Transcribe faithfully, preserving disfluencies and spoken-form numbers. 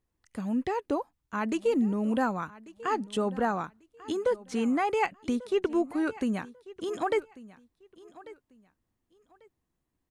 Counter ᱫᱚ ᱟᱹᱰᱤᱜᱮ ᱱᱳᱝᱨᱟᱣᱟ ᱟᱨ ᱡᱚᱵᱨᱟᱣᱟ ᱾ ᱤᱧ ᱫᱚ ᱪᱮᱱᱱᱟᱭ ᱨᱮᱭᱟᱜ ᱴᱤᱠᱤᱴ ᱵᱩᱠ ᱦᱩᱭᱩᱜ ᱛᱤᱧᱟ, ᱤᱧ ᱚᱸᱰᱮ